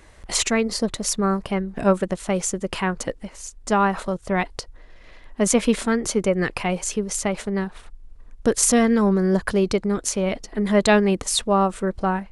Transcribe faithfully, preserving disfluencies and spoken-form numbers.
A strange sort of smile came over the face of the Count at this direful threat, as if he fancied in that case he was safe enough. But Sir Norman luckily did not see it, and heard only the suave reply,